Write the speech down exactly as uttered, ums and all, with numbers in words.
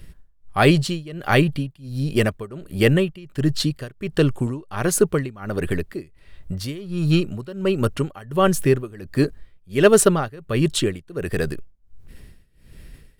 IGNITTE எனப்படும் NIT Trichy கற்பித்தல் குழு அரசு பள்ளி மாணவர்களுக்கு ஜேஇஇ முதன்மை மற்றும் அட்வான்ஸ் தேர்வுகளுக்கு இலவசமாக பயிற்சி அளித்து வருகிறது.